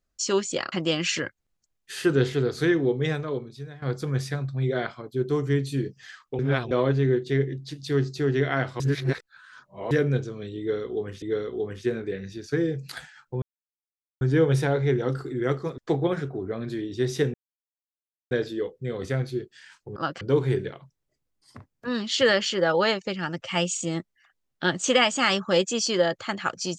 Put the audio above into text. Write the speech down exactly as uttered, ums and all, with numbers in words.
休闲看电视。是的，是的，所以我没想到我们今天还有这么相同一个爱好，就都追剧。我们俩聊这个这个就就就这个爱好之间的这么一个我们是一个我们之间的联系，所以我们我觉得我们下回可以聊聊更不光是古装剧，一些现代剧有那偶像剧，我们都可以聊。嗯，是的，是的，我也非常的开心。嗯，期待下一回继续的探讨剧。